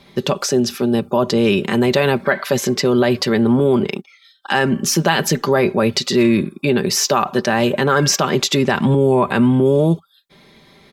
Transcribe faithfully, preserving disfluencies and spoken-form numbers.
the toxins from their body, and they don't have breakfast until later in the morning. Um, so that's a great way to do, you know, start the day. And I'm starting to do that more and more.